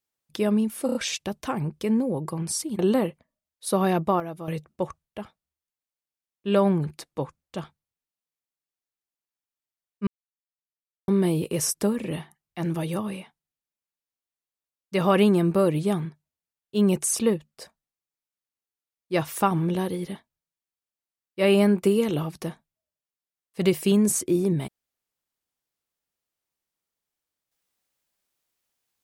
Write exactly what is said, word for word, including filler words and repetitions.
jag min första tanke någonsin, eller så har jag bara varit borta. Långt borta. Mig är större än vad jag är. Det har ingen början, inget slut. Jag famlar i det. Jag är en del av det, för det finns i mig.